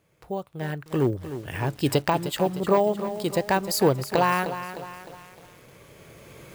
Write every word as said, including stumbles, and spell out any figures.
พวกงานกลุ่มนะครับกิจกรรมชมรมกิจกรรมส่วนกลาง